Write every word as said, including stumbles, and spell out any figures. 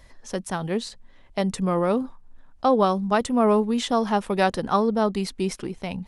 said Saunders. "And tomorrow? Oh well, by tomorrow we shall have forgotten all about this beastly thing."